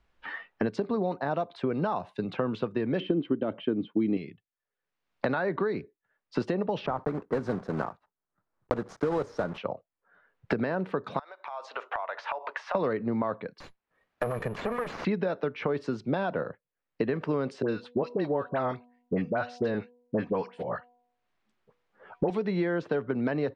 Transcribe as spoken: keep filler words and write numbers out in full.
And it simply won't add up to enough in terms of the emissions reductions we need. And I agree, sustainable shopping isn't enough, but it's still essential. Demand for climate-positive products help accelerate new markets. And when consumers see that their choices matter, it influences what they work on, invest in, and vote for. Over the years, there have been many